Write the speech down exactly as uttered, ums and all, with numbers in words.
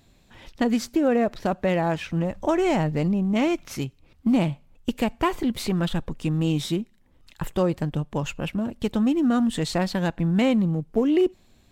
Να δεις τι ωραία που θα περάσουνε. Ωραία, δεν είναι έτσι? Ναι, η κατάθλιψή μας αποκοιμίζει. Αυτό ήταν το απόσπασμα και το μήνυμά μου σε εσάς, αγαπημένοι μου, πολύ